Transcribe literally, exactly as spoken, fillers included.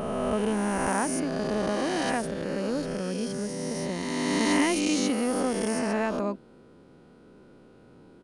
проводить